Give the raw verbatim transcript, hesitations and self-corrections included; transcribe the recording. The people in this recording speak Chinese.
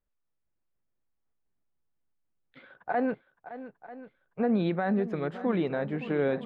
哎，那你一般就怎么处理呢？就是